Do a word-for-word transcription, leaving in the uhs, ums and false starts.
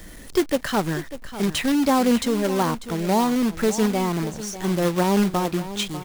Did the cover, and turned out into her lap the long-imprisoned animals and their round-bodied chief.